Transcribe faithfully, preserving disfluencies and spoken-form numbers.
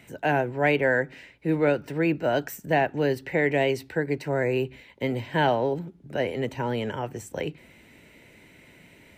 a writer who wrote three books. That was Paradise, Purgatory, and Hell, but in Italian, obviously.